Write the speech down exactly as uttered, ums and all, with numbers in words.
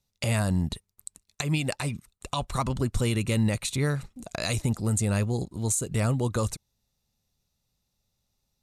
And I mean, I, I'll probably play it again next year. I think Lindsay and I will will sit down. We'll go through